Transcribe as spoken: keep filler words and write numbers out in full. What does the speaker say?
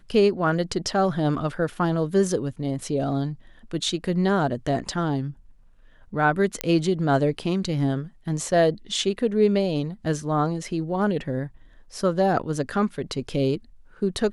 Kate wanted to tell him of her final visit with Nancy Ellen, but she could not at that time. Robert's aged mother came to him and said she could remain as long as he wanted her, so that was a comfort to Kate, who took